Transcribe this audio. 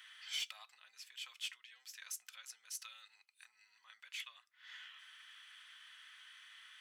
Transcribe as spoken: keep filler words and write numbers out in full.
Starten eines Wirtschaftsstudiums, die ersten drei Semester in, in meinem Bachelor.